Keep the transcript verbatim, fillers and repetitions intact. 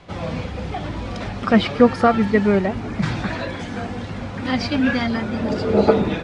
Kaşık yoksa bizde böyle. Her şeyi mi değerlendiriyorsunuz?